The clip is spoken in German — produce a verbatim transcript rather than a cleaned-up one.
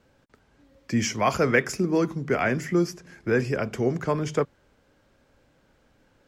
Die schwache Wechselwirkung beeinflusst, welche Atomkerne stabil